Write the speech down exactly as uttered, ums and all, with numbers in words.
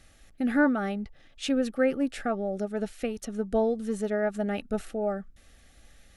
In her mind, she was greatly troubled over the fate of the bold visitor of the night before.